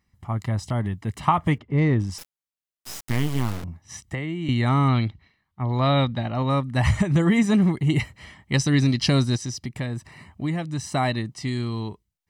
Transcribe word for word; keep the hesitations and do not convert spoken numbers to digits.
Podcast started. The topic is stay young. Stay young. I love that. I love that. The reason we, I guess the reason you chose this is because we have decided to